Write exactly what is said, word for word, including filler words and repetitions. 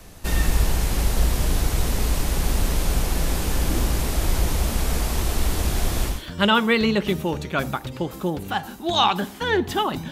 And I'm really looking forward to going back to Portugal for, wow, the third time.